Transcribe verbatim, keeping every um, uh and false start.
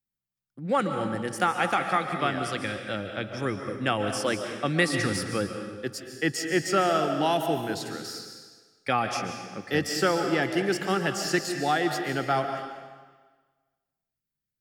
One woman. It's not. I thought concubine was like a, a, a group, but no, it's like a mistress. But it's it's it's a lawful mistress. Gotcha. Okay. It's so yeah. Genghis Khan had six wives and about